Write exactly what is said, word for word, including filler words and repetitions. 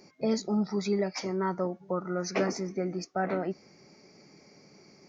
Es un fusil accionado por los gases del disparo y